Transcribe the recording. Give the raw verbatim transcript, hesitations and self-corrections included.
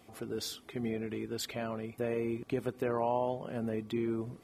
for this community, this county. They give it their all, and they do